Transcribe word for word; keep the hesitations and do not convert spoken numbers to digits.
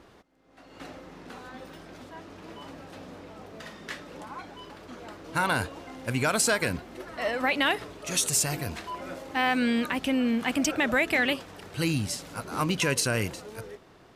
Hannah, have you got a second? Uh, right now? Just a second. Um, I can I can take my break early. Please, I'll meet you outside.